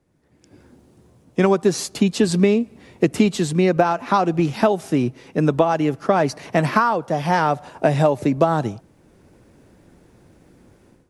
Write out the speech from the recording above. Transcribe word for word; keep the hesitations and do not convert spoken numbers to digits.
You know what this teaches me? It teaches me about how to be healthy in the body of Christ and how to have a healthy body.